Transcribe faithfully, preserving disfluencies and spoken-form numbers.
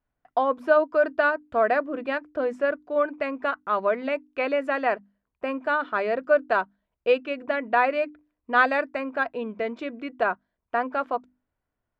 observe करता थोड्या भुरग्यांक थंयसर कोण तेंकां आवडलें केलें जाल्यार तेंकां हायर करता एक एकदां डायरेक्ट नाल्यार तेंकां इंटर्नशीप दिता तांकां फक्त